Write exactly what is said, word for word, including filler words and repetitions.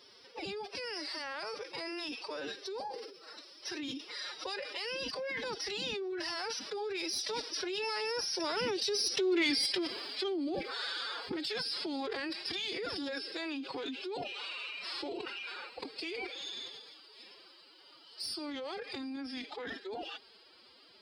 you can have n equal to three. For n equal to three, you would have two raised to three minus one, which is two raised to two, which is four, and three is less than equal to four. Okay? So your n is equal to